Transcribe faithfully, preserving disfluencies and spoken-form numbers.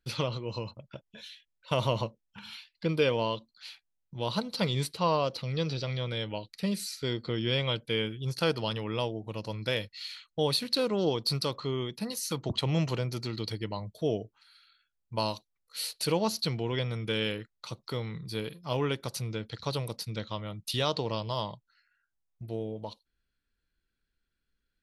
그러더라고. 어, 근데 막, 막 한창 인스타 작년, 재작년에 막 테니스 그 유행할 때 인스타에도 많이 올라오고 그러던데, 어, 실제로 진짜 그 테니스 복 전문 브랜드들도 되게 많고, 막 들어봤을진 모르겠는데 가끔 이제 아울렛 같은데 백화점 같은데 가면 디아도라나 뭐 막